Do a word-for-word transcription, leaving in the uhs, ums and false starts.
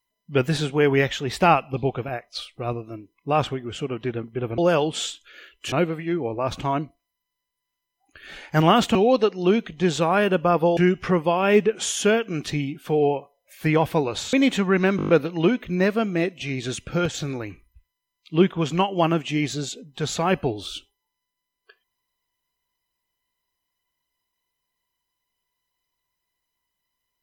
But this is where we actually start the book of Acts, rather than last week we sort of did a bit of an all else overview, or last time. And last time, we saw that Luke desired above all to provide certainty for Theophilus. We need to remember that Luke never met Jesus personally. Luke was not one of Jesus' disciples.